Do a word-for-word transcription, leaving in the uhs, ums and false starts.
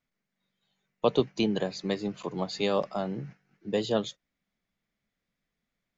Pot obtindre's més informació en: veja els